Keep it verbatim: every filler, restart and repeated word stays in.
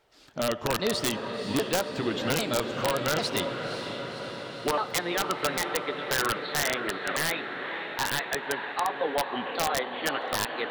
Uh, Cornesti, the depth to its name of Cornesti. Well, and the other thing I think it's fair in saying is, I, I, I think all the what we saw at Shinnecock,